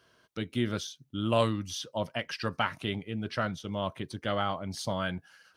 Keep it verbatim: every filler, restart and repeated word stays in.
but give us loads of extra backing in the transfer market to go out and sign